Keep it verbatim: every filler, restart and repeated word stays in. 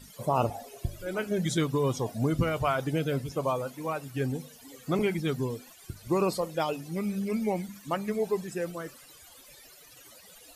Faar. tey naka nga gisee Gora Sock muy préparé diggante Fils de Balla di waaj a génn nan nga gisee Gora. Gora Sock daal ñun ñun moom man ni ma ko gisee mooy